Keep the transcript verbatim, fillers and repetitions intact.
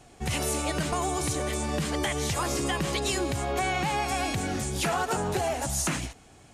In the motion, but that choice is up to you. Hey, you're the Pepsi.